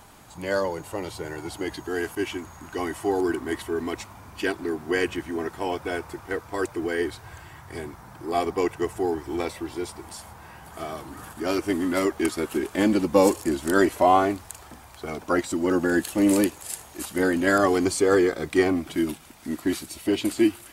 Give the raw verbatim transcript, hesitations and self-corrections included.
It's narrow in front of center. This makes it very efficient going forward. It makes for a much gentler wedge, if you want to call it that, to part the waves and allow the boat to go forward with less resistance. Um, the other thing to note is that the end of the boat is very fine, so it breaks the water very cleanly. It's very narrow in this area, again, to increase its efficiency.